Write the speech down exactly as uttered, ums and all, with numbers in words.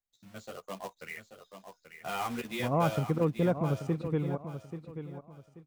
الناس الافلام اكتر يعني الافلام اكتر يعني آه عمرو دياب. اه عشان كده قلت لك ما مثلش فيلم ما مثلش فيلم